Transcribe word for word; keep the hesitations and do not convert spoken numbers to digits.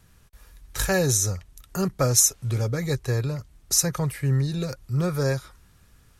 treize impasse de la Bagatelle, cinquante-huit mille Nevers